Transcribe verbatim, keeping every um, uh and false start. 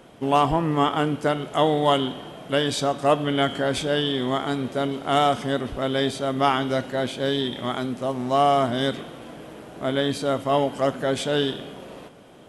اللهم أنت الأول ليس قبلك شيء، وأنت الآخر فليس بعدك شيء، وأنت الظاهر فليس فوقك شيء،